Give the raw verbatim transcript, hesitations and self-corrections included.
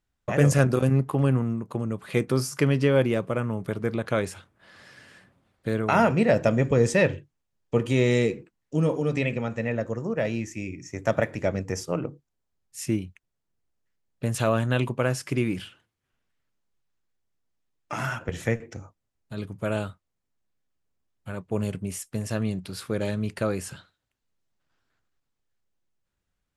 Claro. Pensando en como en un, como en objetos que me llevaría para no perder la cabeza. Ah, Pero mira, también puede ser, porque uno, uno tiene que mantener la cordura ahí si, si está prácticamente solo. sí, pensaba en algo para escribir, Ah, perfecto. algo para, para poner mis pensamientos fuera de mi cabeza.